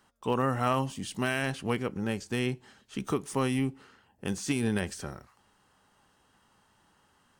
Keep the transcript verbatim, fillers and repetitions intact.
Go to her house, you smash, wake up the next day, she cook for you, and see you the next time.